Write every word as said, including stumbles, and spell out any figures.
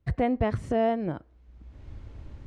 certaines personnes